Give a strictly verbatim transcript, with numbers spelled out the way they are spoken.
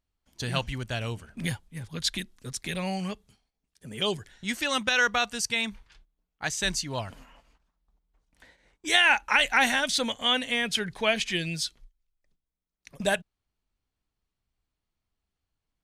to help you with that over. Yeah, yeah. Let's get let's get on up in the over. You feeling better about this game? I sense you are. Yeah, I, I have some unanswered questions that